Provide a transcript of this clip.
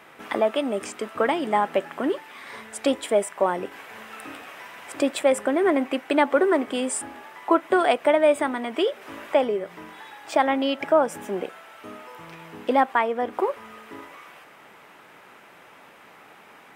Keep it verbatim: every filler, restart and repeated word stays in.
అలాగే నెక్స్ట్ కూడా ఇలా పెట్టుకొని స్టిచ్ వేసుకోవాలి. స్టిచ్ వేసుకొని మనం తిప్పినప్పుడు మనకి కుట్టు ఎక్కడ వేసామన్నది తెలీదు, చాలా నీట్గా వస్తుంది. ఇలా పై వరకు